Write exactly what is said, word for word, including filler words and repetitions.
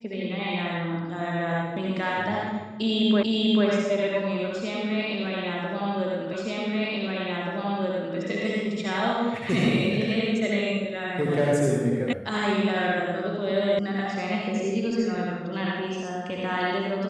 que te llenan el alma, la verdad, me encanta. Y pues, y pues te recomiendo siempre el vallenato cuando de pronto siempre el vallenato cuando de pronto estés desdichado. Es excelente, la ¿Qué verdad. canción? ¿Qué can Ay, la verdad no te puedo decir una canción en específico, sino de pronto un artista. ¿Qué tal de pronto